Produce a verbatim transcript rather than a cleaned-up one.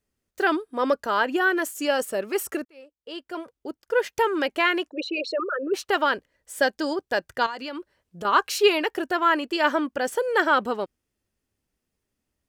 मित्रं मम कार्यानस्य सर्विस् कृते एकं उत्कृष्टं मेक्यानिक् विशेषम् अन्विष्टवान्, स तु तत्कार्यं दाक्ष्येण कृतवान् इति अहं प्रसन्नः अभवम्।